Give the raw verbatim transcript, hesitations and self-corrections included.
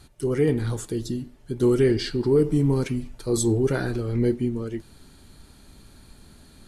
دوره نهفتگی به دوره شروع بیماری تا ظهور علائم بیماری